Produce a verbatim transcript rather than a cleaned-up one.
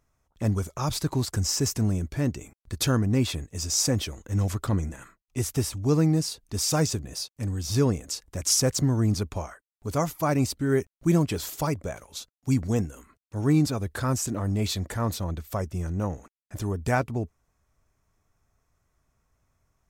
And with obstacles consistently impending, determination is essential in overcoming them. It's this willingness, decisiveness, and resilience that sets Marines apart. With our fighting spirit, we don't just fight battles, we win them. Marines are the constant our nation counts on to fight the unknown. And through adaptable